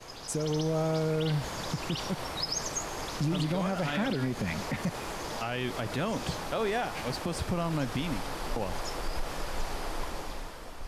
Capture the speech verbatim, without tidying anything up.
So, uh, you, you don't have a hat I, or anything. I, I don't. Oh, yeah. I was supposed to put on my beanie. Well,